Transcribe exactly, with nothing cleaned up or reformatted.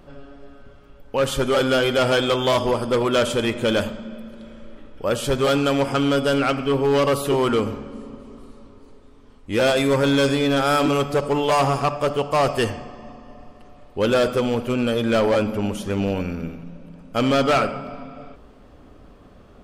وأشهد أن لا إله إلا الله وحده لا شريك له، وأشهد أن محمدًا عبده ورسوله. يا أيها الذين آمنوا اتقوا الله حق تقاته ولا تموتن إلا وأنتم مسلمون. أما بعد،